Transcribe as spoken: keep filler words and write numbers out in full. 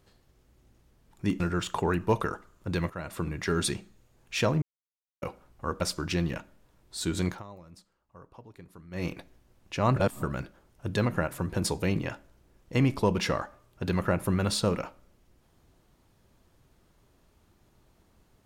The Senator's Cory Booker, a Democrat from New Jersey. Shelley or West Virginia. Susan Collins, a Republican from Maine. John Fetterman, a Democrat from Pennsylvania. Amy Klobuchar, a Democrat from Minnesota.